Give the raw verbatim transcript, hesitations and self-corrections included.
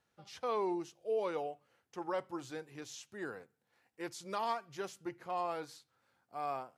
chose oil to represent His Spirit. It's not just because uh,